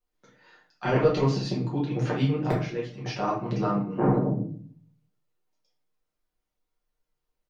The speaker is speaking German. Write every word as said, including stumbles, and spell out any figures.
Albatrosse sind gut im Fliegen, aber schlecht im Starten und Landen.